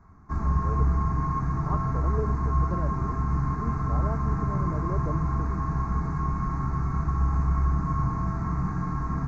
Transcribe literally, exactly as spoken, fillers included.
ఆ క్షణంలోని గొప్పతనాన్ని ఈ కాలాతీతమైన నదిలో బంధిస్తుంది.